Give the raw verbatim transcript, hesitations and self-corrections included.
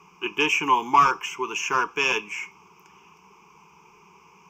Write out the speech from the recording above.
additional marks with a sharp edge